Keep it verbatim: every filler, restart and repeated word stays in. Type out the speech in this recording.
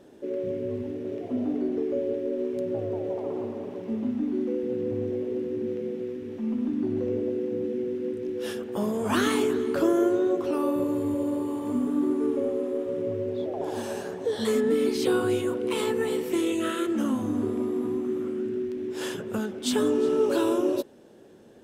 Show you everything I know. A jungle.